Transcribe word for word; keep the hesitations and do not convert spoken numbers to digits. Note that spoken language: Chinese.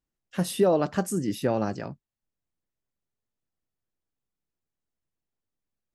他需要辣，他自己需要辣椒。